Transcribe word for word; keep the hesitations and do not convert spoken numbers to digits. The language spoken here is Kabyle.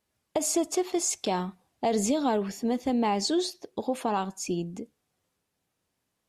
Ass-a d tafaska, rziɣ ɣer weltma tameɛzuzt, ɣufreɣ-tt-id.